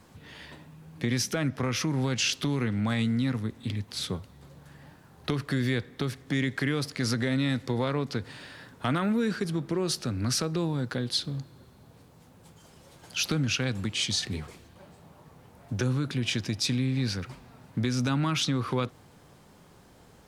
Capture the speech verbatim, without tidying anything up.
Перестань, прошу, рвать шторы, мои нервы и лицо. То в кювет, то в перекрестке загоняют повороты, а нам выехать бы просто на Садовое кольцо. Что мешает быть счастливой? Да выключи ты телевизор, без домашнего хватает.